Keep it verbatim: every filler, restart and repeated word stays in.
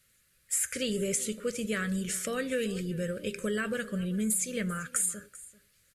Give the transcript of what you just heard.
Scrive sui quotidiani Il Foglio e Il Libero e collabora con il mensile Max.